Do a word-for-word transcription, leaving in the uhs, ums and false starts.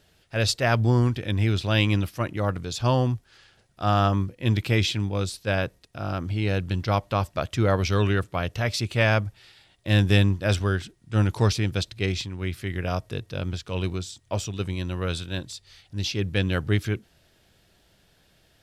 had a stab wound, and he was laying in the front yard of his home. Um, indication was that um, he had been dropped off about two hours earlier by a taxi cab. And then as we're during the course of the investigation, we figured out that uh, Miz Gully was also living in the residence, and that she had been there briefly,